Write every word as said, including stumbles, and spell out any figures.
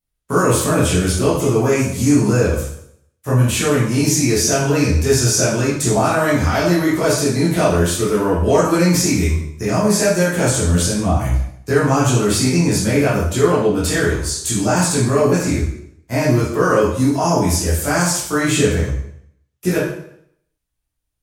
Burroughs Furniture is built for the way you live. From ensuring easy assembly and disassembly to honoring highly requested new colors for their award-winning seating, they always have their customers in mind. Their modular seating is made out of durable materials to last and grow with you. And with Burrow, you always get fast, free shipping. Get a